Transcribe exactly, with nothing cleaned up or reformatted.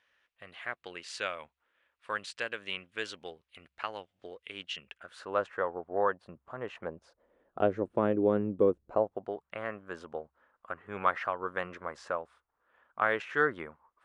and happily so, for instead of the invisible, impalpable agent of celestial rewards and punishments, I shall find one both palpable and visible, on whom I shall revenge myself. I assure you,